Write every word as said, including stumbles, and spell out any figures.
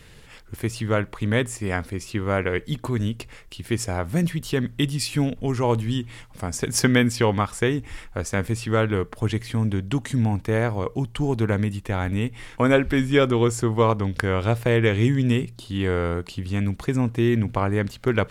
Le festival Pre-Med, c'est un festival iconique qui fait sa vingt-huitième édition aujourd'hui, enfin cette semaine sur Marseille. C'est un festival de projection de documentaires autour de la Méditerranée. On a le plaisir de recevoir donc Raphaël Réunet qui, euh, qui vient nous présenter, nous parler un petit peu de la